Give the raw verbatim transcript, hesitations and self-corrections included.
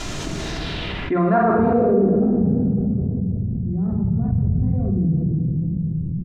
You'll never be able to